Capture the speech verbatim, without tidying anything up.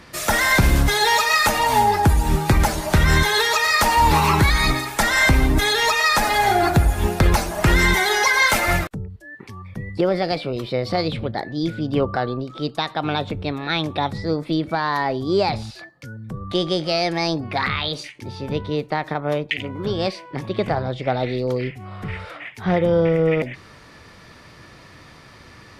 Yo, what's up guys, saya di seputar di video kali ini kita akan melanjutkan Minecraft su FIFA. Yes, Oke oke main guys. Di sini kita akan berhenti dulu guys. Nanti kita lanjutkan lagi. Woi. Aduh.